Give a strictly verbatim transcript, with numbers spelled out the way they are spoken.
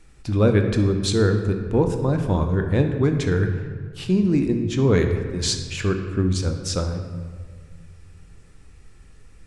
Delighted to observe that both my father and Winter keenly enjoyed this short cruise outside.